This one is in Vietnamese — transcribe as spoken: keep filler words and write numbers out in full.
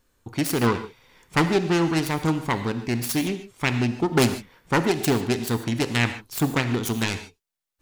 khí sửa đổi. Phóng viên vê o vê Giao thông phỏng vấn tiến sĩ Phan Minh Quốc Bình, Phó Viện trưởng Viện Dầu khí Việt Nam xung quanh nội dung này.